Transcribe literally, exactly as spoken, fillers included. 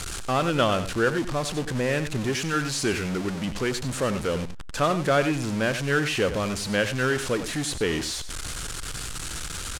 On and on, through every possible command, condition, or decision that would be placed in front of him, Tom guided his imaginary ship on its imaginary flight through space.